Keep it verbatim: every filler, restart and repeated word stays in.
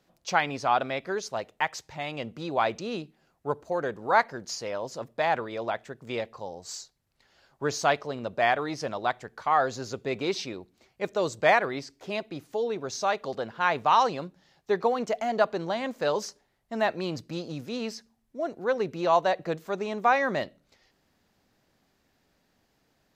Chinese automakers like XPeng and B Y D reported record sales of battery electric vehicles. Recycling the batteries in electric cars is a big issue. If those batteries can't be fully recycled in high volume, they're going to end up in landfills, and that means B E Vs wouldn't really be all that good for the environment.